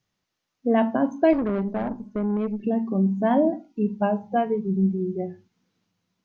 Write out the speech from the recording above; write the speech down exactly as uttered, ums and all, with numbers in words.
La pasta gruesa se mezcla con sal y pasta de guindilla.